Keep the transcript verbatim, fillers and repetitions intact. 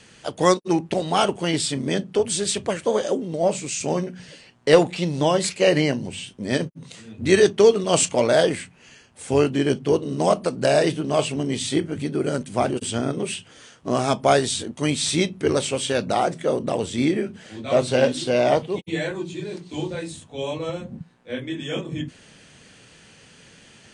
quando tomaram conhecimento, todos esses, pastor, é o nosso sonho, é o que nós queremos, né? O diretor do nosso colégio foi o diretor nota dez do nosso município, aqui durante vários anos, um rapaz conhecido pela sociedade, que é o Dalzírio, o Dalzírio, tá certo? Que era o diretor da escola Emiliano Ribeiro.